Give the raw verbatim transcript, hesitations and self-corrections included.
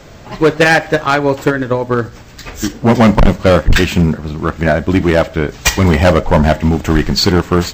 With that, I will turn it over. One, one point of clarification, I believe we have to, when we have a quorum, have to move to reconsider first.